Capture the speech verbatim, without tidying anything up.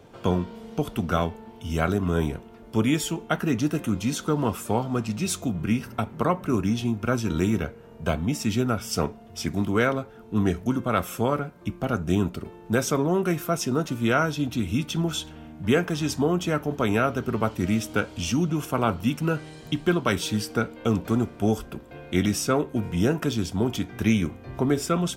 Japão, Portugal e Alemanha. Por isso, acredita que o disco é uma forma de descobrir a própria origem brasileira da miscigenação. Segundo ela, um mergulho para fora e para dentro. Nessa longa e fascinante viagem de ritmos, Bianca Gismonti é acompanhada pelo baterista Júlio Falavigna e pelo baixista Antônio Porto. Eles são o Bianca Gismonti Trio. Começamos